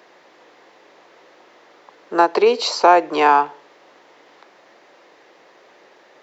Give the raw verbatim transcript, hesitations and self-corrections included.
на три часа дня